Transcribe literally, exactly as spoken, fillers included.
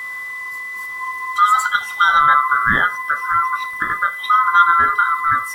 Dieses Experiment bewies, dass Hirnströme